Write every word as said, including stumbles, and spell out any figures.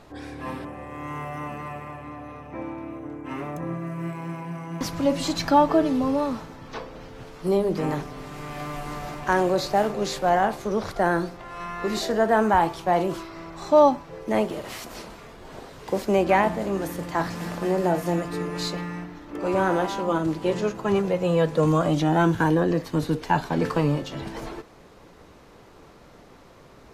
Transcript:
پول پیش چیکار کنیم ماما؟ نمیدونم. انگشتر و گوشبره رو فروختم، پولشو دادم به اکبری. خب نگرفت. گفت نگه داریم واسه تخلیه خونه لازمتون میشه. گویا همش رو با هم دیگه جور کنیم بدین یا دو ماه اجاره هم حلالتون زودتر خالی کنین اجاره بدین.